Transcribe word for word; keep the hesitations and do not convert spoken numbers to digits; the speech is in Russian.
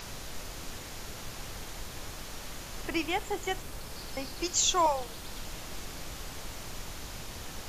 привет сосед пить шоу